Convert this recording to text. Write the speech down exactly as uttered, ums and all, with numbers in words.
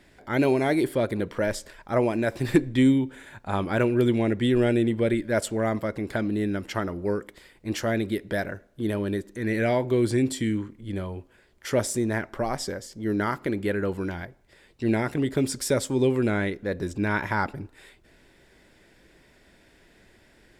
I know when I get fucking depressed, I don't want nothing to do. Um, I don't really want to be around anybody. That's where I'm fucking coming in and I'm trying to work and trying to get better, you know, and it, and it all goes into, you know, trusting that process. You're not going to get it overnight. You're not going to become successful overnight. That does not happen.